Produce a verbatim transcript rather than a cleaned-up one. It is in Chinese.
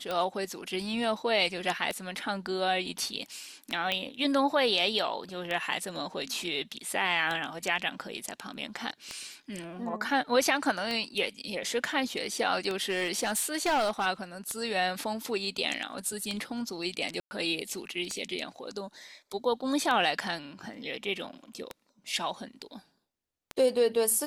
时候会组织音乐会，就是孩子们唱歌一起，然后也运动会也有，就是孩子们会去比赛啊，然后家长可以在旁边看。嗯，我看我想可能也也是看学校，就是像私校的话，可能资源丰富一点，然后资金充足一点，就可以组织一些这样活动。不过公校来看，感觉这种就少很多。对对对，私